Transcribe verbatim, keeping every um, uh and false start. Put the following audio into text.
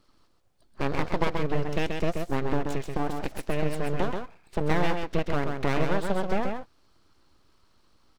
I'm activating rotate this window to force experience window. So now I click on drivers over there.